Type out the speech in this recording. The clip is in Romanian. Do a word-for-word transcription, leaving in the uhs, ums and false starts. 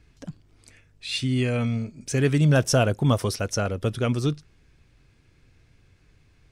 Da. Și um, să revenim la țară. Cum a fost la țară? Pentru că am văzut